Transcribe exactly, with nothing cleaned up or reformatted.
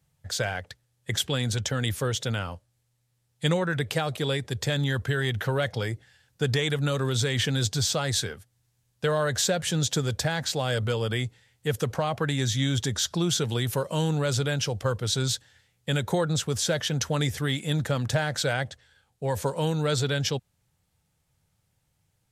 Act, explains attorney Firstenau. In order to calculate the ten-year period correctly, the date of notarization is decisive. There are exceptions to the tax liability if the property is used exclusively for own residential purposes in accordance with Section twenty-three Income Tax Act or for own residential